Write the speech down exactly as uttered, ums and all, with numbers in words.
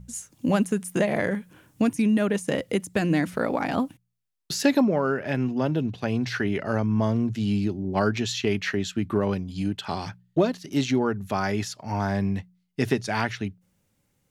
Once it's there, once you notice it, it's been there for a while. Sycamore and London plane tree are among the largest shade trees we grow in Utah. What is your advice on if it's actually